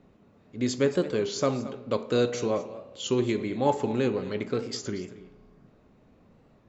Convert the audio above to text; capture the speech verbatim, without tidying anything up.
It is better to have some doctor throughout so he'll be more familiar with medical history.